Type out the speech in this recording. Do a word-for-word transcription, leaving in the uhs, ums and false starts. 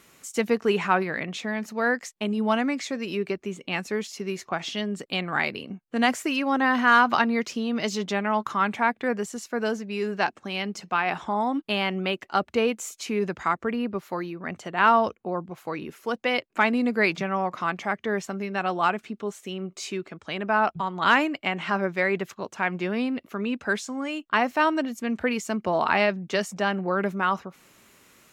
It's typically how your insurance works, and you want to make sure that you get these answers to these questions in writing. The next that you want to have on your team is a general contractor. This is for those of you that plan to buy a home and make updates to the property before you rent it out or before you flip it. Finding a great general contractor is something that a lot of people seem to complain about online and have a very difficult time doing. For me personally, I have found that it's been pretty simple. I have just done word of mouth